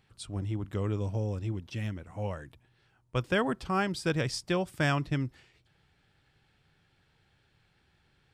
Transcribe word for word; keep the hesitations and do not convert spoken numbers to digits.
when he would go to the hole and he would jam it hard. But there were times that I still found him